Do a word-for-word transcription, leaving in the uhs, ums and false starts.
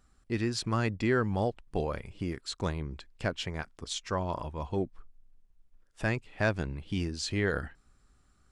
"It is my dear Maltboy," he exclaimed, catching at the straw of a hope. "Thank heaven he is here."